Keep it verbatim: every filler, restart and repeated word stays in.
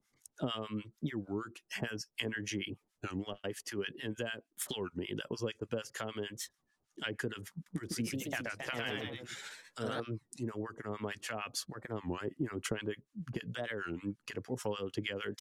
um, your work has energy and life to it. And that floored me. That was like the best comment I could have received at that time. Um, you know, working on my chops, working on my, you know, trying to get better and get a portfolio together.